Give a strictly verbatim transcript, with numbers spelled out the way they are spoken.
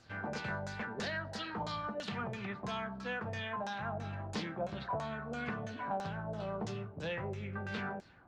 Lesson one is when you start stepping out, you gotta start learning how to behave.